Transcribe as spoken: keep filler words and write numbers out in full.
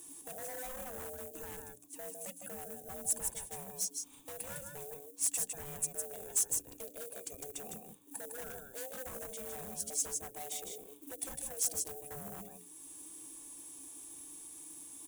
It was a long, lonely path through a thick grove of unscratched forest, and Catherine, struck by its loneliness and eager to enter, could not, even while the journalist to his libation, but kept for a step forward.